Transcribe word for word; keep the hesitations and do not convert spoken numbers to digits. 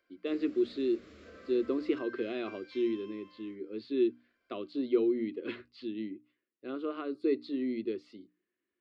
但是不是这东西好可爱啊、好治愈的那个治愈，而是导致忧郁的治愈。然后说它是最治愈的戏，